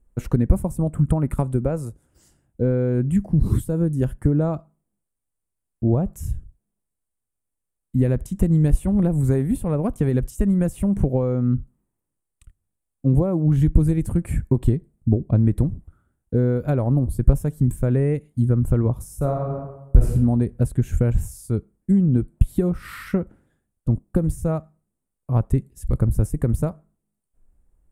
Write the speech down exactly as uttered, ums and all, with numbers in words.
Je connais pas forcément tout le temps les crafts de base. Euh, du coup, ça veut dire que là... What? Il y a la petite animation. Là, vous avez vu sur la droite, il y avait la petite animation pour... Euh... On voit où j'ai posé les trucs. Ok, bon, admettons. Euh, alors non, c'est pas ça qu'il me fallait. Il va me falloir ça. Parce qu'il demandait à ce que je fasse une pioche. Donc comme ça. Raté. C'est pas comme ça, c'est comme ça.